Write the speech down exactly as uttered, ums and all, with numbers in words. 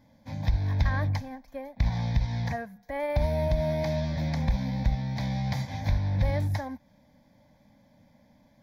I can't get out of bed. There's some